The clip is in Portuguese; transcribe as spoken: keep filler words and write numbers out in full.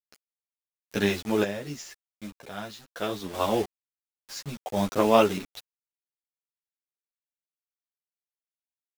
Três mulheres em traje casual se encontram ali.